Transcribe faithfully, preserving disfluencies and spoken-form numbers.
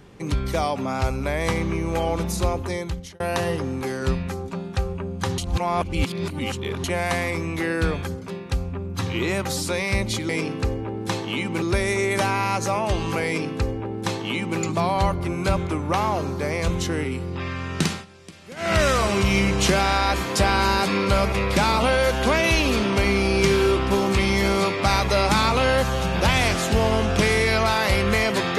You called my name, you wanted something to train, girl. Sloppy chain, girl. Ever since you leave, you've been laid eyes on me. You've been barking up the wrong damn tree. Girl, you tried to tighten up the collar, clean me up, pull me up out the holler. That's one pill I ain't never